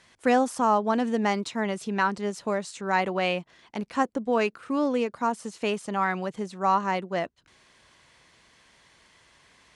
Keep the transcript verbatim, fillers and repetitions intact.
Frale saw one of the men turn as he mounted his horse to ride away and cut the boy cruelly across his face and arm with his rawhide whip.